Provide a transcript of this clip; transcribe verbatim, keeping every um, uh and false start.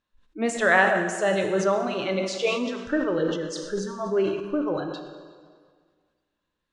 Mister Adams said it was only an exchange of privileges, presumably equivalent.